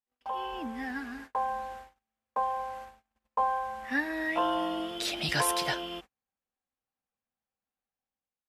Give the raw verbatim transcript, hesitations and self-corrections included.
君が好きだ。